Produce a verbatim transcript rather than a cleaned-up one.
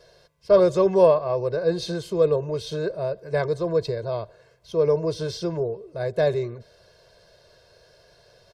上个周末啊，我的恩师苏文龙牧师，呃，两个周末前哈、啊，苏文龙牧师师母来带领